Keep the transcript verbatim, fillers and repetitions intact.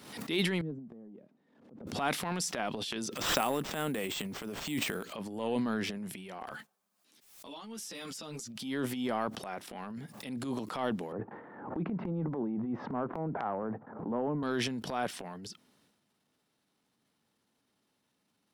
Daydream isn't there yet, but the platform establishes a solid foundation for the future of low-immersion V R. Along with Samsung's Gear V R platform and Google Cardboard, we continue to believe these smartphone-powered, low-immersion platforms